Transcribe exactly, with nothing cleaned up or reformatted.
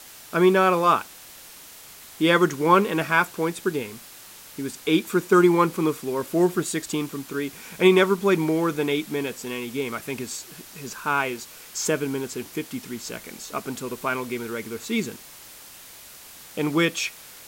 I mean, not a lot. He averaged one and a half points per game. He was eight for thirty-one from the floor, four for sixteen from three, and he never played more than eight minutes in any game. I think his his high is seven minutes and fifty-three seconds up until the final game of the regular season, in which